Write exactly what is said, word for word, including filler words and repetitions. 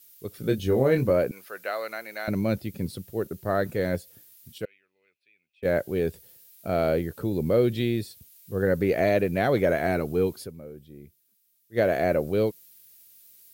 look for the join button. For one dollar and ninety-nine cents a month, you can support the podcast and show your loyalty in the chat with uh, your cool emojis. We're going to be added. Now we got to add a Wilkes emoji. We got to add a Wilkes.